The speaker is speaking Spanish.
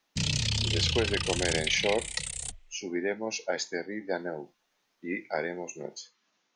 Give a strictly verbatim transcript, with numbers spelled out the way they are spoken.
Después de comer en Shore, subiremos a Esterri d'Àneu y haremos noche.